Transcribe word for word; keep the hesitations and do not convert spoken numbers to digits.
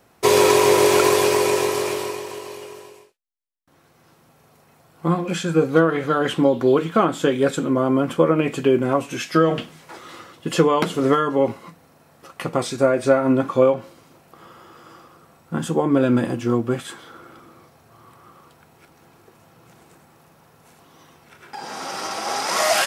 Well, this is a very, very small board. You can't see it yet at the moment. What I need to do now is just drill the two holes for the variable capacitors and the coil. That's a one millimeter drill bit.